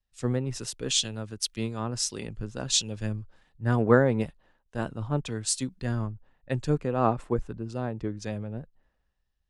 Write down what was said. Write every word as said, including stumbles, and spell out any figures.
from any suspicion of its being honestly in possession of him, now wearing it, that the hunter stooped down and took it off with the design to examine it.